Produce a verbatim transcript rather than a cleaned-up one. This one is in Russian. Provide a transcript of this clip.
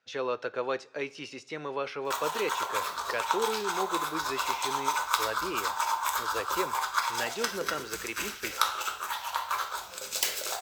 Сначала атаковать ай ти-системы вашего подрядчика, которые могут быть защищены слабее. Затем, надежно там закрепившись,